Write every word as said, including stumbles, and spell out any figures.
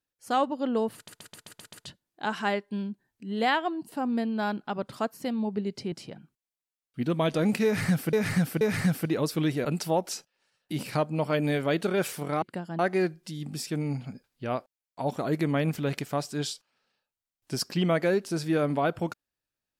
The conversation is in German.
saubere Luft erhalten, Lärm vermindern, aber trotzdem Mobilität hier. Wieder mal danke für die, für die, für die ausführliche Antwort. Ich habe noch eine weitere Frage, die ein bisschen, ja, auch allgemein vielleicht gefasst ist. Das Klimageld, das wir im Wahlprogramm